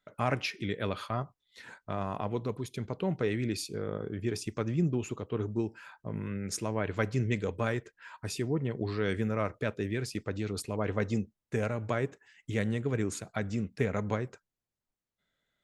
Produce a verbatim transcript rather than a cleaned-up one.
Arch или эл эйч эйч. А вот, допустим, потом появились версии под Windows, у которых был словарь в один мегабайт, а сегодня уже WinRAR пятой версии поддерживает словарь в один терабайт. Я не оговорился, один терабайт.